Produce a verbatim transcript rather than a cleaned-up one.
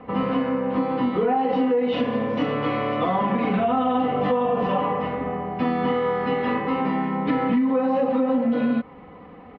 Congratulations on behalf of us all. If you ever need